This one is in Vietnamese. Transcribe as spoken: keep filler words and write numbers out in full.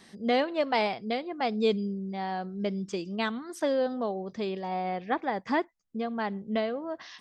Nếu như mà nếu như mà nhìn ờ, mình chỉ ngắm sương mù thì là rất là thích, nhưng mà nếu